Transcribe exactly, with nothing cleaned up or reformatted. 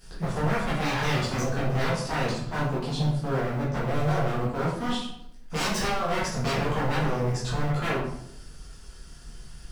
If a refugee dish is a complex task to pump the kitchen floor and get the rain out on the goldfish, the entire next biblical rendering is to include